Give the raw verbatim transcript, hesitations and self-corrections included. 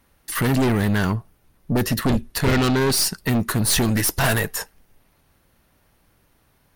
friendly right now, but it will turn on us and consume this planet.